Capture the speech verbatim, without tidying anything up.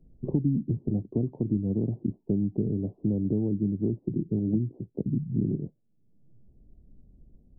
Kubi es el actual coordinador asistente en la Shenandoah University en Winchester, Virginia.